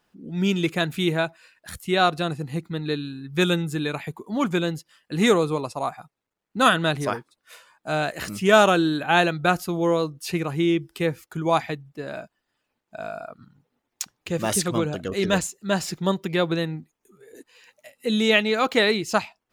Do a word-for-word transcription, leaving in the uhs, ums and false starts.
ومين اللي كان فيها، اختيار جوناثان هيكمان للفيلنز اللي راح يكون مو الفيلنز الهيروز والله صراحة نوعا ما الهيروز آه اختيار العالم باتل وورلد شيء رهيب، كيف كل واحد آه آه كيف كيف أقولها اي ماس ماسك منطقة وبعدين اللي يعني اوكي اي صح